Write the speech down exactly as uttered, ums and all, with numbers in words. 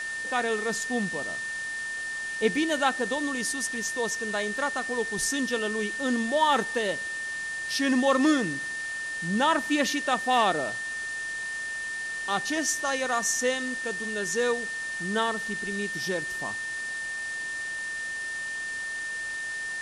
care îl răscumpără. E bine, dacă Domnul Iisus Hristos, când a intrat acolo cu sângele Lui în moarte și în mormânt, n-ar fi ieșit afară, acesta era semn că Dumnezeu n-ar fi primit jertfa.